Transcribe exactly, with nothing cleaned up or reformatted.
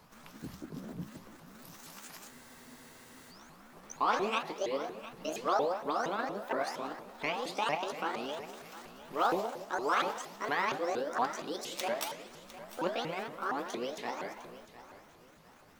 All you have to do is roll, roll on the first one, thirty seconds from you. Roll a light amount of glue onto each strip, flipping them onto each other.